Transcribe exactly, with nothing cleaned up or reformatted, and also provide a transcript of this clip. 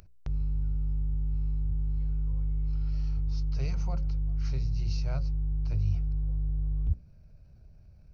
staffорд шестьдесят три